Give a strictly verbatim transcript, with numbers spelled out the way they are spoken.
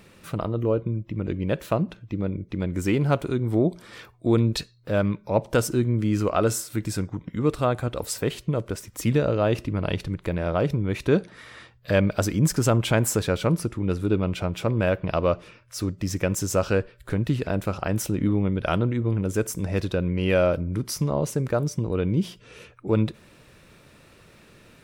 von anderen Leuten, die man irgendwie nett fand, die man, die man gesehen hat irgendwo. Und ähm, ob das irgendwie so alles wirklich so einen guten Übertrag hat aufs Fechten, ob das die Ziele erreicht, die man eigentlich damit gerne erreichen möchte. Ähm, also insgesamt scheint es das ja schon zu tun, das würde man schon, schon merken, aber so diese ganze Sache, könnte ich einfach einzelne Übungen mit anderen Übungen ersetzen, hätte dann mehr Nutzen aus dem Ganzen oder nicht? Und